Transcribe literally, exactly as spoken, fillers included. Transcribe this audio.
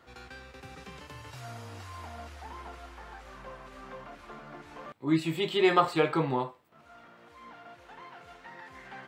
Oui, il suffit qu'il ait martial comme moi.